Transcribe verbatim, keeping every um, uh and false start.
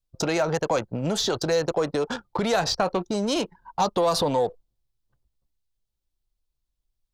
連れ上げてこい、主を連れてこいっていうクリアしたときに、あとはその、